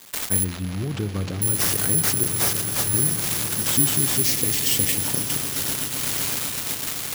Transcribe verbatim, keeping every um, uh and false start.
Eine Synode war damals die einzige Institution, die Kirchenliches Recht schaffen konnte.